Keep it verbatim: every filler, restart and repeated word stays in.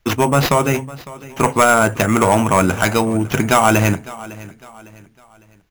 اسبوع بقى السعوديه، تروح بقى تعملوا عمره ولا حاجه وترجعوا على هنا.